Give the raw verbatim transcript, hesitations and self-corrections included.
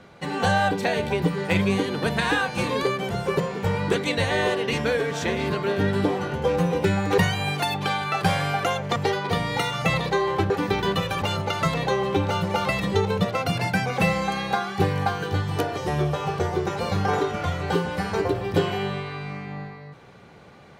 Love taking, taking without you, looking at a deeper shade of blue.